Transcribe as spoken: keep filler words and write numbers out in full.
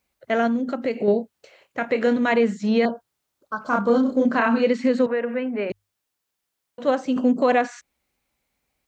Ela nunca pegou, tá pegando maresia, acabando com o carro e eles resolveram vender. Eu tô assim com o coração